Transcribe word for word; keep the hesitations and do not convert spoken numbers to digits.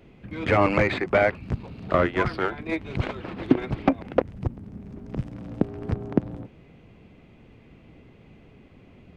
John Macy back. Uh, yes, sir. I need this certificate.